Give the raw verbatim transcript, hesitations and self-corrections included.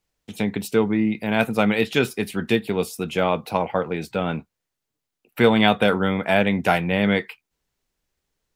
Richardson could still be in Athens. I mean, it's just, it's ridiculous the job Todd Hartley has done, filling out that room, adding dynamic